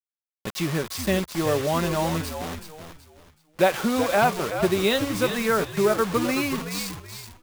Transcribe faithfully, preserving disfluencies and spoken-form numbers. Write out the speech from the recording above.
that you have sent your one and only Son, that whoever, to the ends of the earth, whoever believes